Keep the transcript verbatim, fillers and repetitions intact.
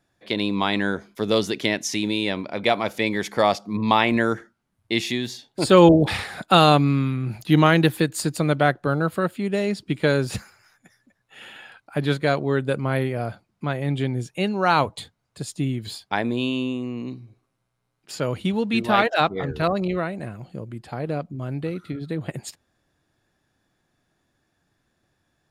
any minor, for those that can't see me, I'm, I've got my fingers crossed, minor issues. So, um, do you mind if it sits on the back burner for a few days? Because I just got word that my, uh, my engine is en route to Steve's. I mean, so he will be tied up. I'm telling you right now, he'll be tied up Monday, Tuesday, Wednesday.